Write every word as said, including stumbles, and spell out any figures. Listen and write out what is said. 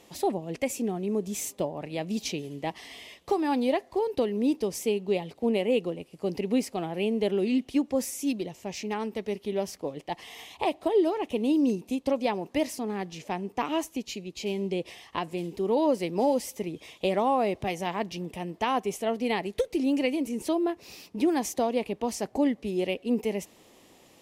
a sua volta è sinonimo di storia, vicenda. Come ogni racconto, il mito segue alcune regole che contribuiscono a renderlo il più possibile affascinante per chi lo ascolta. Ecco allora che nei miti troviamo personaggi fantastici, vicende avventurose, mostri, eroi, paesaggi incantati, straordinari, tutti gli ingredienti insomma di una storia che possa colpire, interessare